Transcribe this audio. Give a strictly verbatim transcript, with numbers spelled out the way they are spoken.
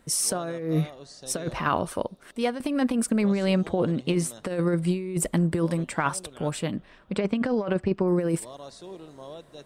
so, so powerful. The other thing that I think is going to be really important is the reviews and building trust portion, which I think a lot of people really